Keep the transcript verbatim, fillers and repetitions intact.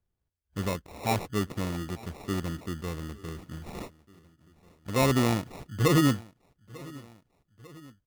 without possibly killing her just to see them two dead in the business. I gotta be honest, building a